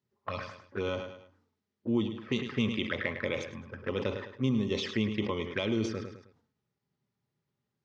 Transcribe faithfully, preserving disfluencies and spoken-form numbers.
azt úgy fényképeken keresztül mutatja be. Tehát minden egyes fénykép, amit lelősz,